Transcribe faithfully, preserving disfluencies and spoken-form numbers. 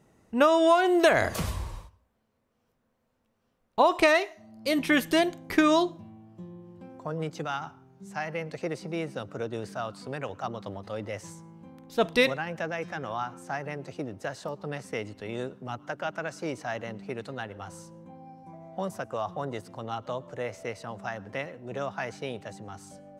No wonder. Okay, interesting, cool. こんにちは。サイレントヒルシリーズのプロデューサーを務める岡本元井です。ご覧いただいたのはサイレントヒルザ・ショートメッセージという全く新しいサイレントヒルとなります。本作は本日この後プレイステーションファイブで無料配信いたします。